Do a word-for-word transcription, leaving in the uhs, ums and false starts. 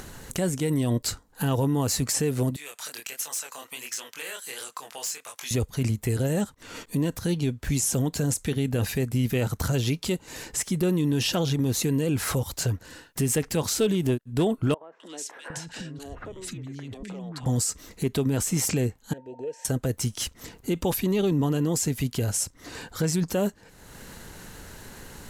Case gagnante. Un roman à succès vendu à près de quatre cent cinquante mille exemplaires et récompensé par plusieurs prix littéraires. Une intrigue puissante inspirée d'un fait divers tragique, ce qui donne une charge émotionnelle forte. Des acteurs solides, dont Laura Trans et Thomas Sisley, un beau gosse sympathique. Et pour finir, une bande-annonce efficace. Résultat,